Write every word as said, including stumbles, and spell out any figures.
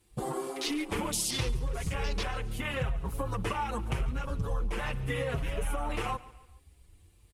Keep pushing, like I ain't gotta care. I'm from the bottom, I'm never going back there. It's only up.